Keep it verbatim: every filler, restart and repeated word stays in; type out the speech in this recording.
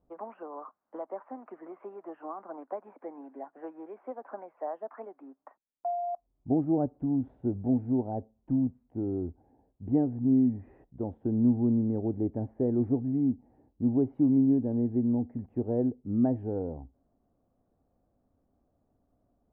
Bonjour, la personne que vous essayez de joindre n'est pas disponible. Veuillez laisser votre message après le bip. Bonjour à tous, bonjour à toutes, euh, bienvenue dans ce nouveau numéro de l'Étincelle. Aujourd'hui, nous voici au milieu d'un événement culturel majeur.